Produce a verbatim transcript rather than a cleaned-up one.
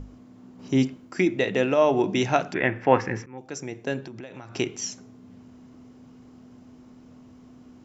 He quipped that the law would be hard to enforce and smokers may turn to black markets